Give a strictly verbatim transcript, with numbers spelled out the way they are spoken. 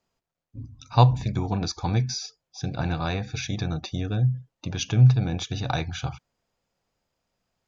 Hauptfiguren des Comics sind eine Reihe verschiedener Tiere, die bestimmte menschliche Eigenschaften